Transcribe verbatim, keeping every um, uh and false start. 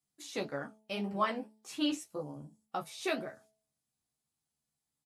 sugar and one teaspoon of sugar.